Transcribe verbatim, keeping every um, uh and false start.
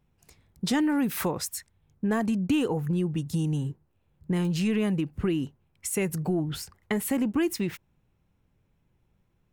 January first na the day of new beginning. Nigerians dey pray, set goals and celebrate with